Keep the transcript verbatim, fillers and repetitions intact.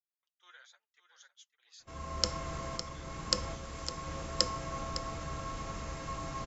Lectures amb tipus explícit.